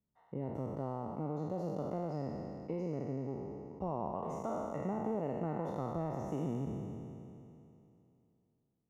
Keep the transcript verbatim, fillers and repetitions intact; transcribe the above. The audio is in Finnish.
Ja tota, mä voisin tässä ottaa tällaisen esimerkin niinku Paalista. Et mä tiedän, että mä en koskaan pääse siihen